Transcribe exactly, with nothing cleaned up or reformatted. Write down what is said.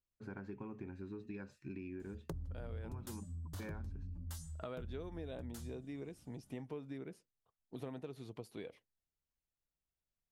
hacer así cuando tienes esos días libres? A ver, ¿Cómo más o menos qué haces? a ver, yo, mira, mis días libres, mis tiempos libres, usualmente los uso para estudiar.